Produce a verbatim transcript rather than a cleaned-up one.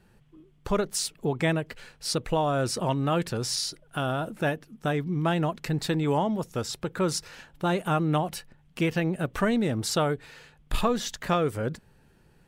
put its organic suppliers on notice uh, that they may not continue on with this because they are not getting a premium. So post-COVID,